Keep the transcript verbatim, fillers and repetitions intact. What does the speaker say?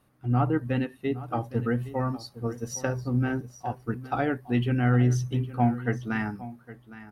Another benefit of the reforms was the settlement of retired legionaries in conquered land.